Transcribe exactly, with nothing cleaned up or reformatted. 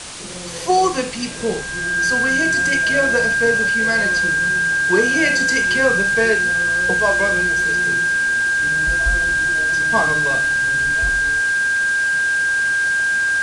for the people. So we're here to take care of the affairs of humanity. We're here to take care of the affairs of our brothers and sisters. SubhanAllah.